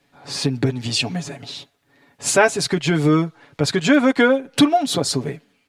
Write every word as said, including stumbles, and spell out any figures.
C'est une bonne vision, mes amis. Ça, c'est ce que Dieu veut, parce que Dieu veut que tout le monde soit sauvé.